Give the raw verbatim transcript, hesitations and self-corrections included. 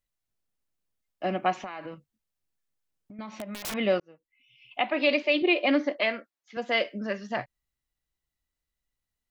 ano passado. Nossa, é maravilhoso. É porque ele sempre, eu não sei, eu- se você, não sei se você